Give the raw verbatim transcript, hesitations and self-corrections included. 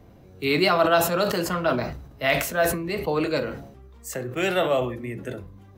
ఏది ఎవరు రాశారో తెలిసి ఉండాలి. యాక్స్ రాసింది పౌలు గారు. సరిపోయారా బాబు మీ ఇద్దరు.